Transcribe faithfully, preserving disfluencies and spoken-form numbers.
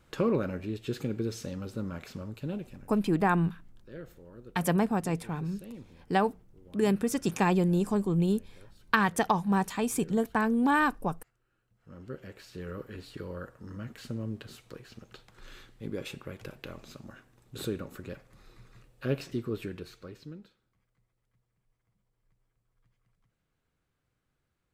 total energy is just going to be the same as the maximum kinetic energy คนผิวดำอาจจะไม่พอใจทรัมป์แล้วเดือนพฤศจิกายนนี้คนกลุ่มนี้อาจจะออกมาใช้สิทธิ์เลือกตั้งมากกว่า Remember x zero is your maximum displacement. Maybe I should write that down somewhere just so you don't forget. X equals your displacement.